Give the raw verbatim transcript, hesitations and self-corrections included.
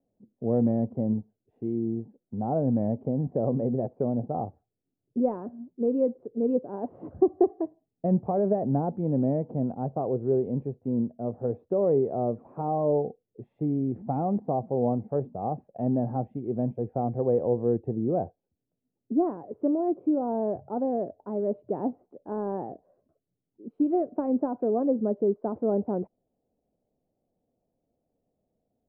we're Americans. She's not an American, so maybe that's throwing us off. Yeah, maybe it's maybe it's us. And part of that not being American, I thought was really interesting of her story of how she found Software One first off, and then how she eventually found her way over to the U S. Yeah, similar to our other Irish guest, uh, she didn't find Software One as much as Software One found